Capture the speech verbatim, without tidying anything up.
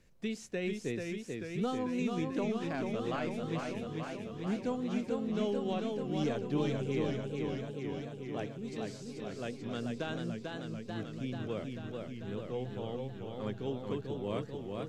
These days, these days, not only we don't have a life mission, we don't we don't know what we are doing here. Like just like mundane routine work. You know, go home, or go go to work, work,